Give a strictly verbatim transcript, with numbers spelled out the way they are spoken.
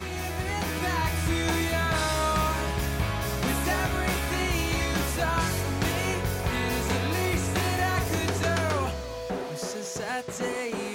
That day